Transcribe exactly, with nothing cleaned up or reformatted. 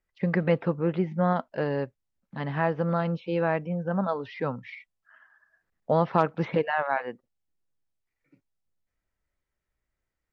Çünkü metabolizma e, hani her zaman aynı şeyi verdiğin zaman alışıyormuş. Ona farklı şeyler ver dedi.